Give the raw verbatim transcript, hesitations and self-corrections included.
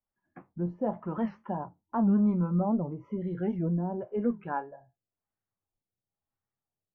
Le cercle resta anonymement dans les séries régionales et locales.